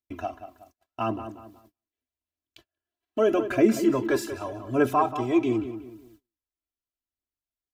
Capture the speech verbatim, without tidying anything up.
求。阿們。我哋讀啟示錄嘅時候，我哋發現一件